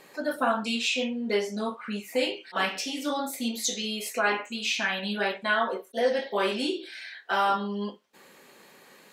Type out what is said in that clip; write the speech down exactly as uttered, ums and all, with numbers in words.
For the foundation, there's no creasing. My T-zone seems to be slightly shiny right now. It's a little bit oily. Um,